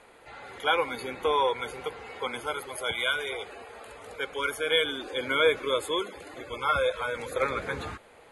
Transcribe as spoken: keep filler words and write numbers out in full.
Claro, me siento, me siento con esa responsabilidad de, de poder ser el, el nueve de Cruz Azul y pues nada, de, a demostrarlo en la cancha.